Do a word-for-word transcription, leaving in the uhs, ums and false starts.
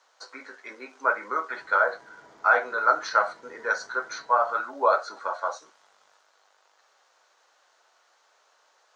Es bietet Enigma die Möglichkeit, eigene Landschaften in der Skriptsprache Lua zu verfassen.